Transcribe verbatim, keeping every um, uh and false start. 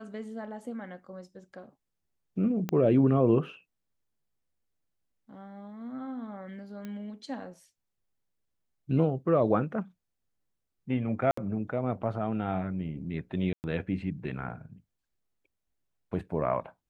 veces a la semana comes pescado? No, por ahí una o dos. Ah, no son muchas. No, pero aguanta. Y nunca, nunca me ha pasado nada, ni, ni he tenido déficit de nada, pues por ahora.